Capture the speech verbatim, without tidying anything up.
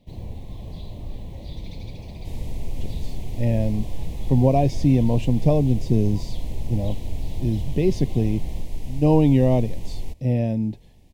And from what I see, emotional intelligence is, you know, is basically knowing your audience and